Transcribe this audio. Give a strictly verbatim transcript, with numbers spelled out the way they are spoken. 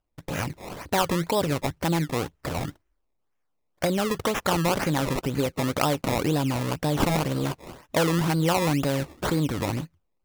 Päätin korjata tämän puutteen. En ollut koskaan varsinaisesti viettänyt aikaa ylämaalla tai saarilla, olinhan Jallander syntyväni.